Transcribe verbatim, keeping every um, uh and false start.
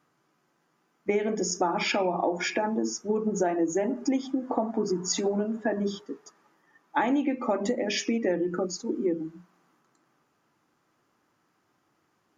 Während des Warschauer Aufstandes wurden seine sämtlichen Kompositionen vernichtet, einige konnte er später rekonstruieren.